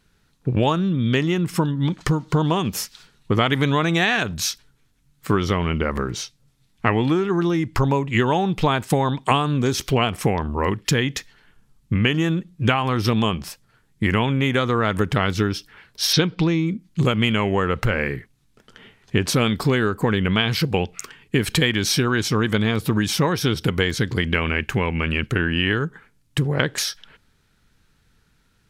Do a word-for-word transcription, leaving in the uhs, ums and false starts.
One million for, per, per month without even running ads for his own endeavors. I will literally promote your own platform on this platform, wrote Tate. Million dollars a month. You don't need other advertisers. Simply let me know where to pay. It's unclear, according to Mashable, if Tate is serious or even has the resources to basically donate twelve million dollars per year to X.